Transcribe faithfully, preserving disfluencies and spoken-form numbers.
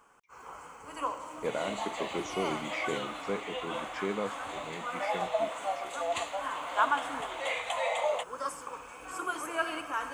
Era anche professore di scienze e produceva strumenti scientifici.